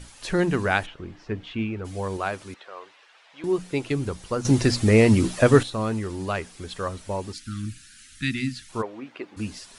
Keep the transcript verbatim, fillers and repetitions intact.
"Turn to Rashleigh," said she in a more lively tone. "You will think him the pleasantest man you ever saw in your life, Mister Osbaldistone, that is, for a week at least.